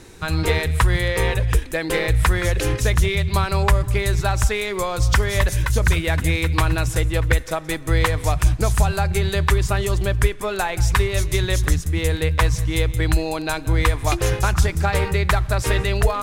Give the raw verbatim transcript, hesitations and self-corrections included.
And get freed, them get freed. Say gate man work is a serious trade. To be a gate man, I said you better be brave. No follow Gilly Priest and use me people like slave. Gilly Priest barely escape him on a grave. And check in the doctor said him want